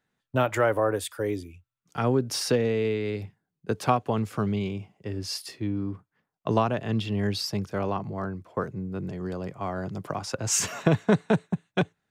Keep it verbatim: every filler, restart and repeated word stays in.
not drive artists crazy? I would say the top one for me is to, a lot of engineers think they're a lot more important than they really are in the process.